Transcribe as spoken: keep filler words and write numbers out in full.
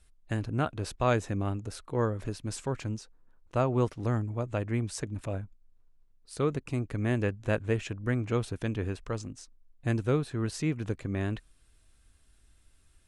and not despise him on the score of his misfortunes, thou wilt learn what thy dreams signify." So the king commanded that they should bring Joseph into his presence. And those who received the command